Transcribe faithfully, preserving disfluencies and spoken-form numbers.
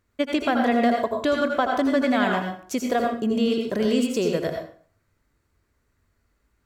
രണ്ടായിരത്തി പന്ത്രണ്ട് ഒക്ടോബർ പത്തൊൻപതിനാണ് ചിത്രം ഇന്ത്യയിൽ റിലീസ് ചെയ്തത്.